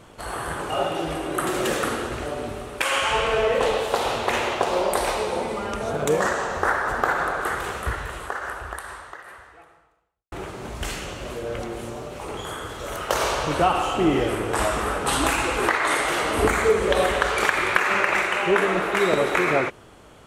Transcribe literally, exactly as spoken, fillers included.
Dat spelen. Dit is een vier, dat is goed.